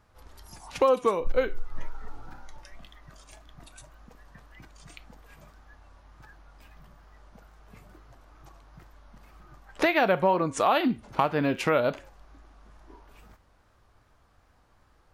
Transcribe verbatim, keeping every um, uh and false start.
Pasa, ey. Digga, der baut uns ein. Hat er eine Trap?